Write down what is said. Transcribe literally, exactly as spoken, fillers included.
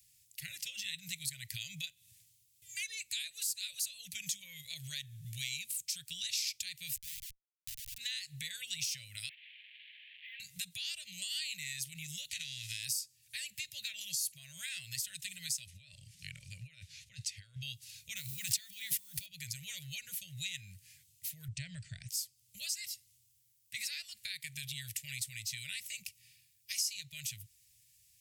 kind of told you I didn't think it was going to come, but maybe I was I was open to a, a red wave, trickle-ish type of thing. And that barely showed up. The bottom line is, when you look at all of this, I think people got a little spun around. They started thinking to myself, well, you know, what a what a terrible what a what a terrible year for Republicans, and what a wonderful win for Democrats. Was it? Because I look back at the year of twenty twenty-two, and I think I see a bunch of